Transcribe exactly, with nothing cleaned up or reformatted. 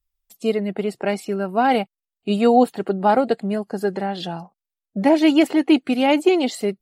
растерянно переспросила Варя, ее острый подбородок мелко задрожал. «Даже если ты переоденешься,